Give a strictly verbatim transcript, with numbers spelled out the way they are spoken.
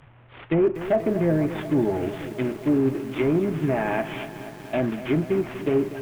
State secondary schools include James Nash and Gympie State